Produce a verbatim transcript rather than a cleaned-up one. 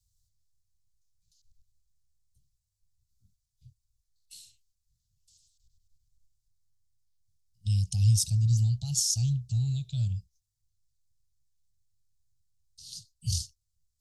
É, tá arriscado eles não passar então, né, cara?